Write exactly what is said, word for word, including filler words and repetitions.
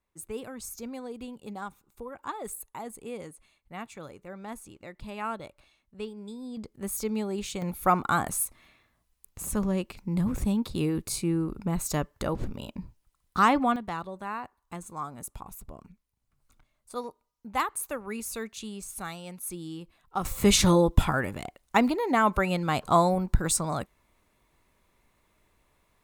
They are stimulating enough for us as is. Naturally, they're messy, they're chaotic. They need the stimulation from us. So like, no thank you to messed up dopamine. I want to battle that as long as possible. So that's the researchy, sciencey, official part of it. I'm going to now bring in my own personal